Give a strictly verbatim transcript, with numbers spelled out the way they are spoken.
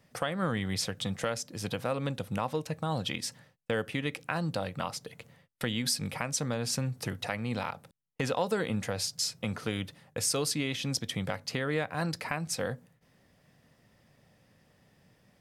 Primary research interest is the development of novel technologies, therapeutic and diagnostic, for use in cancer medicine through Tangney Lab. His other interests include associations between bacteria and cancer,